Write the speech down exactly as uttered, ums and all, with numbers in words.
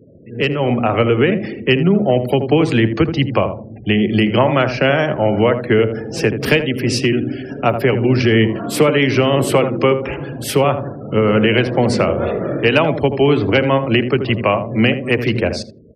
énorme à relever. Et nous, on propose les petits pas. Les, les grands machins, on voit que c'est très difficile à faire bouger soit les gens, soit le peuple, soit euh, les responsables. Et là, on propose vraiment les petits pas, mais efficaces.